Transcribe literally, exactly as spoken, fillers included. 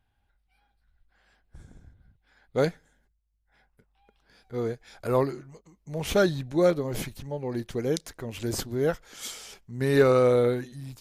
Ouais, ouais, ouais. Alors, le- mon chat, il boit dans, effectivement dans les toilettes quand je laisse ouvert, mais euh, il